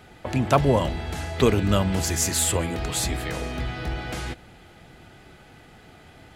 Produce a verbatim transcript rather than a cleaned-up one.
Em Taboão, tornamos esse sonho possível.